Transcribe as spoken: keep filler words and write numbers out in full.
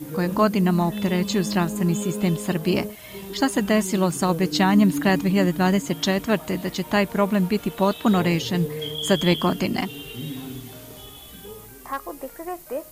koje godinama opterećuju zdravstveni sistem Srbije. Šta se desilo sa obećanjem s kraja dve hiljade dvadeset četvrte da će taj problem biti potpuno rešen za dve godine? ঠাকুর দেখতে দেখতে